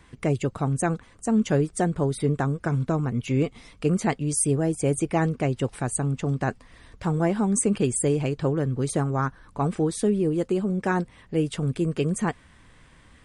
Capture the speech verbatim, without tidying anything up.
繼續抗爭，爭取真普選等更多民主。警察與示威者之間繼續發生衝突。唐偉康星期四喺討論會上話，港府需要一啲空間嚟重建警察。